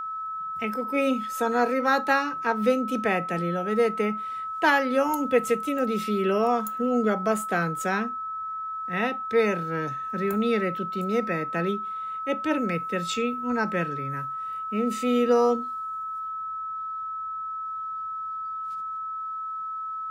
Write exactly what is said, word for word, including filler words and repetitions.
Ecco qui, sono arrivata a venti petali, lo vedete? Taglio un pezzettino di filo lungo abbastanza eh, per riunire tutti i miei petali e per metterci una perlina. Infilo.